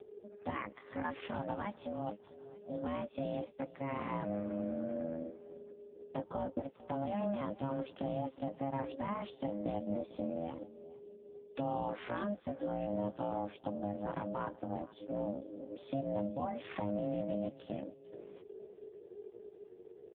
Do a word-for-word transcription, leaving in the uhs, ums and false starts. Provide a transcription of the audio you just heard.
Так, хорошо, давайте вот, знаете, есть такая, такое представление о том, что если ты рождаешься в бедной семье, то шансы твои на то, чтобы зарабатывать, ну, сильно больше, они невелики.